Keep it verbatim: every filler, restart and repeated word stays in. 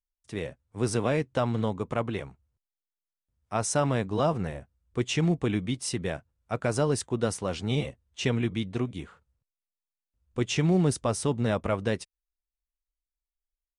вызывает там много проблем. А самое главное, почему полюбить себя оказалось куда сложнее, чем любить других. Почему мы способны оправдать